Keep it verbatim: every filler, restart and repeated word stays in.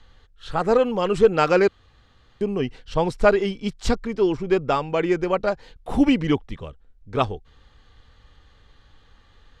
সাধারণ মানুষের নাগালের জন্যই সংস্থার এই ইচ্ছাকৃত ওষুধের দাম বাড়িয়ে দেওয়াটা খুবই বিরক্তিকর। গ্রাহক